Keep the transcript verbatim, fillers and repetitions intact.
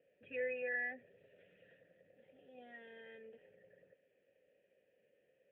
interior and